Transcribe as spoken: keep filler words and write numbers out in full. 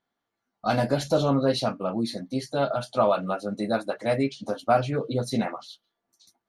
En aquesta zona d'eixample vuitcentista es troben les entitats de crèdit d'esbarjo i els cinemes.